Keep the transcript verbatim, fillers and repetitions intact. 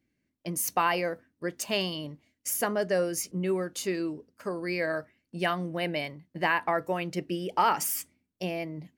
inspire, retain some of those newer to career young women that are going to be us in